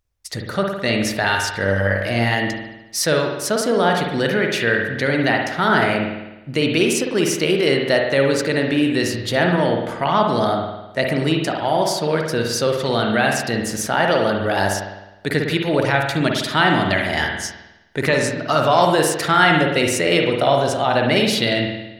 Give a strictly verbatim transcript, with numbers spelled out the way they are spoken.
to cook things faster. And so sociologic literature during that time, they basically stated that there was going to be this general problem that can lead to all sorts of social unrest and societal unrest because people would have too much time on their hands. Because of all this time that they save with all this automation,